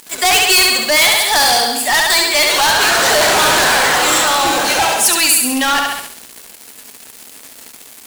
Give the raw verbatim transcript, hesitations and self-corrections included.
They give bed hugs. I think that's why people put him on her, you know. So he's not